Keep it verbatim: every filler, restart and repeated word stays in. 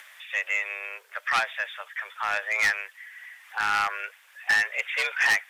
in the process of composing and um, and its impact